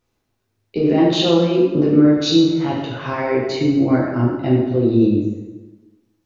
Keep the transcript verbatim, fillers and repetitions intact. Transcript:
Eventually, the merchant had to hire two more um, employees.